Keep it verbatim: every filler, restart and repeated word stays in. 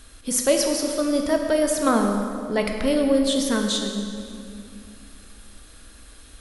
His face was often lit up by a smile, like pale wintry sunshine.